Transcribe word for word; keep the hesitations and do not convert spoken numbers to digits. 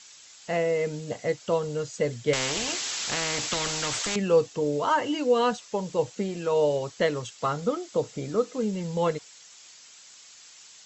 ε, ε, τον Σεργέη, ε, τον φίλο του, α, λίγο άσπονδο φίλο τέλος πάντων, το φίλο του είναι η μόνη